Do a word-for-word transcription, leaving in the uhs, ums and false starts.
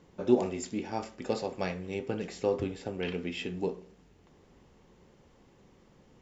do on his behalf because of my neighbour next door doing some renovation work